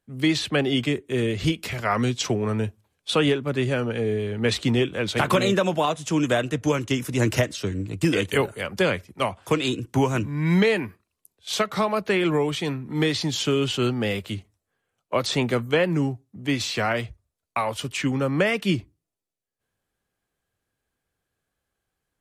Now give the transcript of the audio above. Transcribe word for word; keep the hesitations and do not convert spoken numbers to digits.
hvis man ikke øh, helt kan ramme tonerne, så hjælper det her øh, maskinel. Altså der er kun en, der må bruge autotune i verden, det Burhan G, fordi han kan synge. Jeg gider ikke det. Jo, ja, det er rigtigt. Nå. Kun én, Burhan. Men så kommer Dale Rosen med sin søde, søde Maggie, og tænker, hvad nu, hvis jeg autotuner Maggie?